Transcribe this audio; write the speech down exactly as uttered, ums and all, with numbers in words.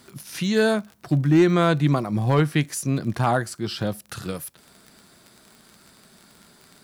vier Probleme, die man am häufigsten im Tagesgeschäft trifft.